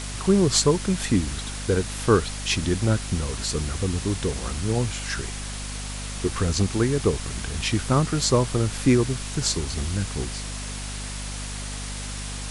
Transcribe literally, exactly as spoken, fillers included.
The Queen was so confused that at first she did not notice another little door in the orange tree. But presently it opened, and she found herself in a field of thistles and nettles.